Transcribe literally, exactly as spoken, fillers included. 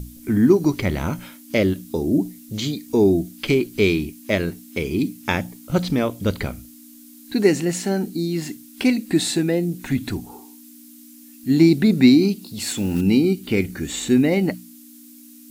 logokala, L O G O K A L A, at hotmail dot com. Today's lesson is quelques semaines plus tôt. Les bébés qui sont nés quelques semaines